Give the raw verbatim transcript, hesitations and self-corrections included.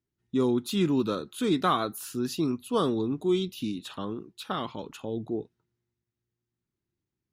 有记录的最大雌性钻纹龟体长恰好超过。